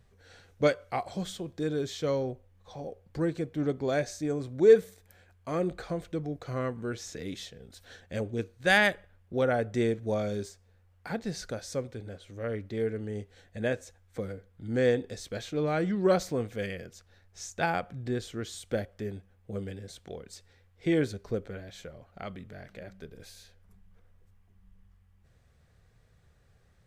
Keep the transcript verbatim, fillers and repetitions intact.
But I also did a show called Breaking Through the Glass Ceilings with Uncomfortable Conversations. And with that, what I did was I discussed something that's very dear to me, and that's for men, especially a lot of you wrestling fans. Stop disrespecting women in sports. Here's a clip of that show. I'll be back after this.